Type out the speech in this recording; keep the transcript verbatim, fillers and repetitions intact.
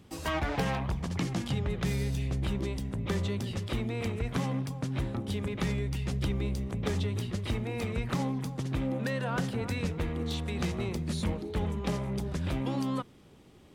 Kimi büyük, kimi böcek, kimi kul, kimi büyük, kimi böcek, kimi kul. Merak edip hiçbirini sordum mu? Bunlar